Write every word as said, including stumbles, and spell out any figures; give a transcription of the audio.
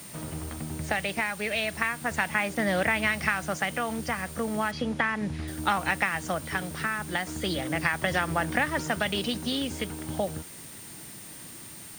สวัสดีค่ะวิวเอภาคภาษาไทยเสนอรายงานข่าวสดสายตรงจากกรุงวอชิงตันออกอากาศสดทั้งภาพและเสียงนะคะประจำวันพฤหัสบดีที่ยี่สิบหก